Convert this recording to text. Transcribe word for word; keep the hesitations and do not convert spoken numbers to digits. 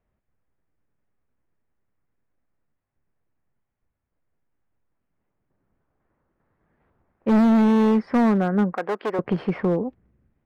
ええー、そうなん、なんかドキドキしそう。